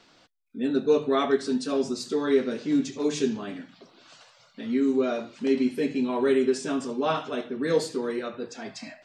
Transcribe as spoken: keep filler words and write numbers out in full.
In the book, Robertson tells the story of a huge ocean liner. And you uh, may be thinking already, this sounds a lot like the real story of the Titanic.